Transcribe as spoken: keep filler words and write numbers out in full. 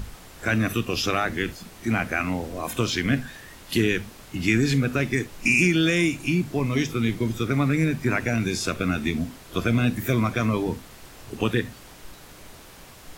κάνει αυτό το σράγ, τι να κάνω, αυτός είμαι, και γυρίζει μετά και ή λέει ή υπονοεί στον Ιβκόβιτς. Το θέμα δεν είναι τι θα κάνετε εσείς απέναντί μου, το θέμα είναι τι θέλω να κάνω εγώ. Οπότε